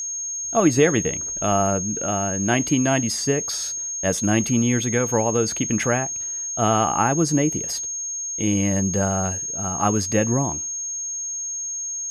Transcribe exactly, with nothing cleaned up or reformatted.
Oh, he's everything. Uh, uh, nineteen ninety-six, that's nineteen years ago for all those keeping track, uh, I was an atheist, and uh, uh, I was dead wrong.